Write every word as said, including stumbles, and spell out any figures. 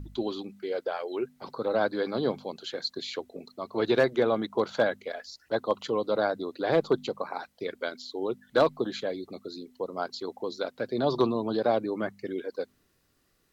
utózunk például, akkor a rádió egy nagyon fontos eszköz sokunknak. Vagy reggel, amikor felkelsz, bekapcsolod a rádiót, lehet, hogy csak a háttérben szól, de akkor is eljutnak az információk hozzá. Tehát én azt gondolom, hogy a rádió megkerülhetetlen